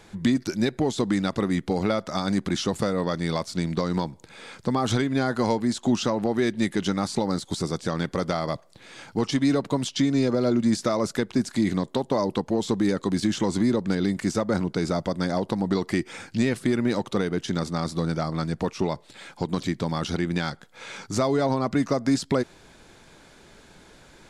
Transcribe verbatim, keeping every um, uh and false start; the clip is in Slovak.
Byt nepôsobí na prvý pohľad a ani pri šoférovaní lacným dojmom. Tomáš Hrivňák ho vyskúšal vo Viedni, keďže na Slovensku sa zatiaľ nepredáva. Voči výrobkom z Číny je veľa ľudí stále skeptických, no toto auto pôsobí, ako by zišlo z výrobnej linky zabehnutej západnej automobilky, nie firmy, o ktorej väčšina z nás donedávna nepočula, hodnotí Tomáš Hrivňák. Zaujal ho napríklad displej